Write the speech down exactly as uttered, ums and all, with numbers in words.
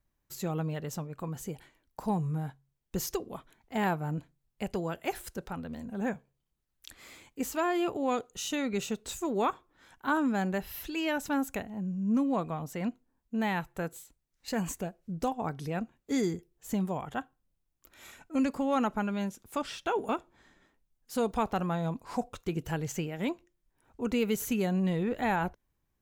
sociala medier som vi kommer se kommer bestå även ett år efter pandemin, eller hur? I Sverige år tjugohundratjugotvå använder fler svenskar än någonsin nätets tjänster dagligen i sin vardag. Under coronapandemins första år så pratade man ju om chockdigitalisering. Och det vi ser nu är att